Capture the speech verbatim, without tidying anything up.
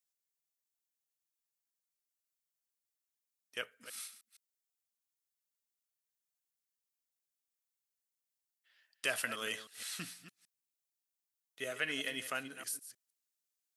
Yep. Definitely. Do you have any any fun? Ex-